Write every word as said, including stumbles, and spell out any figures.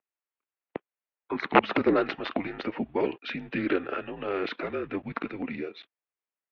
Els clubs catalans masculins de futbol s'integren en una escala de vuit categories.